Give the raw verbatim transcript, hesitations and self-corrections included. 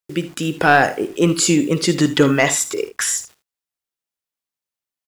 bit deeper into into the domestics.